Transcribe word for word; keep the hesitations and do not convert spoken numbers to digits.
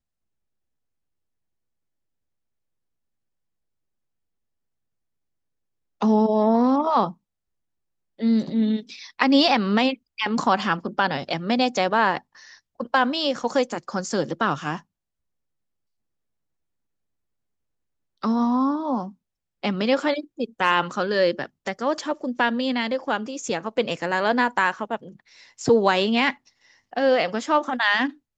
อ๋ออืมอืมอันนี้แอมไม่แอมขอถามคุณปาหน่อยแอมไม่แน่ใจว่าคุณปามี่เขาเคยจัดคอนเสิร์ตหรือเปล่าคะอ๋อแอมไม่ได้ค่อยได้ติดตามเขาเลยแบบแต่ก็ชอบคุณปามี่นะด้วยความที่เสียงเขาเป็นเอกลักษณ์แล้วหน้าตาเขาแบบสวยอย่างเงี้ยเออแอมก็ชอบเขานะ